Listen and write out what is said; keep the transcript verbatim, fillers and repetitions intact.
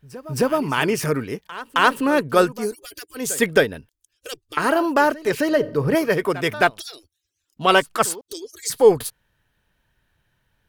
जब मानिसहरूले आफ्ना गल्तीहरूबाट पनि सिक्दैनन् र बारम्बार त्यसैलाई दोहोऱ्याइरहेको देख्दा मलाई कस्तो रिस पो उठ्छ।